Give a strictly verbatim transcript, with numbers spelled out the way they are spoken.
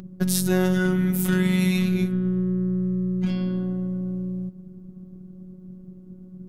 Set them free.